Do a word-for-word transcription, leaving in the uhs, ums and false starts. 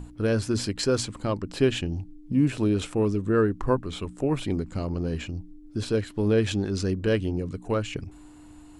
But as this excessive competition usually is for the very purpose of forcing the combination, this explanation is a begging of the question.